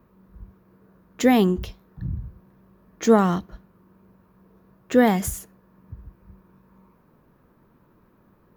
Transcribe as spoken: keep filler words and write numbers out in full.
drink, drop, dress.